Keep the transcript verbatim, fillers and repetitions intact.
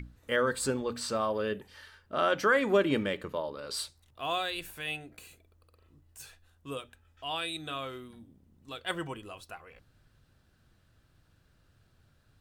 Eriksson looks solid. Uh, Dre, what do you make of all this? I think... Look, I know... Like, everybody loves Dario.